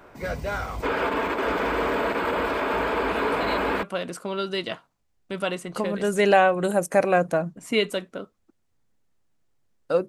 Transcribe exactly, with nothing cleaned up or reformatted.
Got down. Poderes como los de ella. Me parecen Como los chéveres. de la Bruja Escarlata. Sí, exacto.